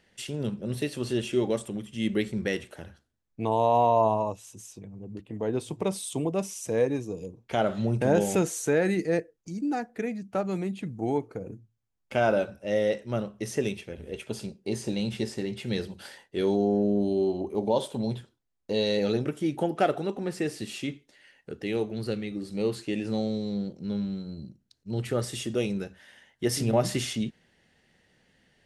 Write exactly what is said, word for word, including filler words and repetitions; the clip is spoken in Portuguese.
Eu não sei se você já assistiu, eu gosto muito de Breaking Bad, cara. Nossa senhora, Breaking Bad é o suprassumo das séries, velho. Cara, muito bom. Essa série é inacreditavelmente boa, cara. Cara, é, mano, excelente, velho. É tipo assim, excelente, excelente mesmo. Eu, eu gosto muito. É, eu lembro que quando, cara, quando eu comecei a assistir, eu tenho alguns amigos meus que eles não, não, não tinham assistido ainda. E assim, eu Uhum. assisti.